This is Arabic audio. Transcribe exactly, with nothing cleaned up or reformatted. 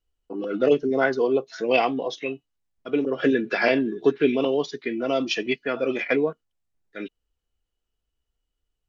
والله لدرجه ان انا عايز اقول لك في ثانويه عامه اصلا، قبل ما اروح الامتحان من كتر ما انا واثق ان انا مش هجيب فيها درجه حلوه، كان